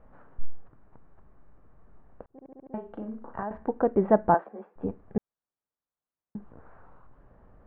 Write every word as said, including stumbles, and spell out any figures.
Азбука безопасности.